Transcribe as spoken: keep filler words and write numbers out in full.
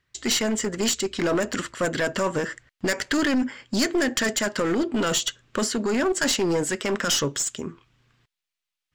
tysięcy dwieście kilometrów kwadratowych, na którym jedna trzecia to ludność posługująca się językiem kaszubskim.